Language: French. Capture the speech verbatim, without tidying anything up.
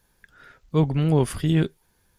Hougomont offrit